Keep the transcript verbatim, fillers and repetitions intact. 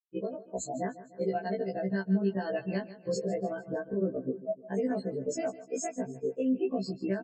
Y bueno, pues allá el departamento que cabeza Mónica García pues retoma ya todo el concepto. Así que estamos pendientes. Pero, exactamente, ¿en qué consistirá